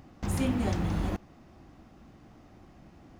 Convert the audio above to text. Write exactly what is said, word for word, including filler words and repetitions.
สิ้นเดือนนี้